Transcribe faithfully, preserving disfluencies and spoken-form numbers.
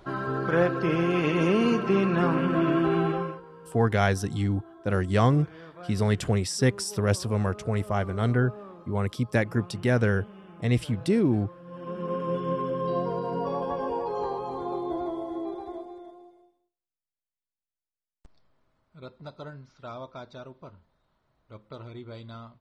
Four guys that you that are young. He's only twenty-six. The rest of them are twenty-five and under. You want to keep that group together. And if you do, રત્નકરણ શ્રાવક આચાર ઉપર doctor હરિભાઈના